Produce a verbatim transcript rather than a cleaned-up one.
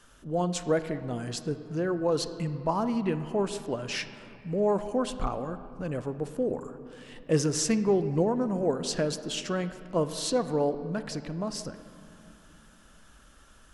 once recognized that there was embodied in horseflesh more horsepower than ever before, as a single Norman horse has the strength of several Mexican Mustangs.